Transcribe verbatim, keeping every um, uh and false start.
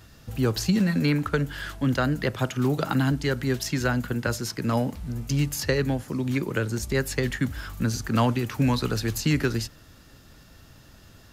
Biopsien entnehmen können und dann der Pathologe anhand der Biopsie sagen können, das ist genau die Zellmorphologie oder das ist der Zelltyp und das ist genau der Tumor, sodass wir zielgerichtet